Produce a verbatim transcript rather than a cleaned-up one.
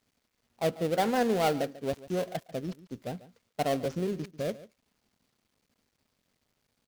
El Programa Anual d'Actuació Estadística per al dos mil disset